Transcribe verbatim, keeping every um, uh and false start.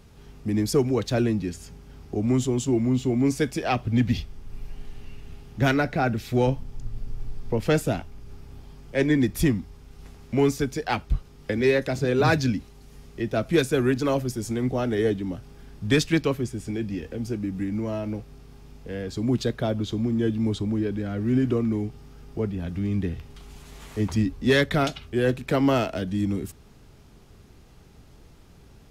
menim say omo challenges omo nso nso omo nso omo set up ni bi Ghana card for professor and in the team mon set up and they can say largely it appears say regional offices in Nkwa na yejuma district offices in the M C B no ano eh so mo check card so mo nyejuma so mo ye I really don't know what they are doing there enti ye ka ye kama adi no